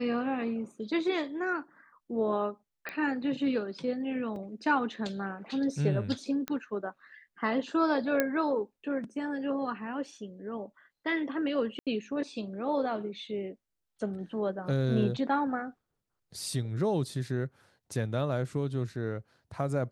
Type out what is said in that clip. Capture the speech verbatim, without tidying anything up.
有点意思。就是那我看就是有些那种教程嘛，他们写的不嗯。清不楚的，还说了就是肉就是煎了之后还要醒肉，但是他没有具体说醒肉到底是怎么做的，你呃，知道吗？醒肉其实简单来说就是它在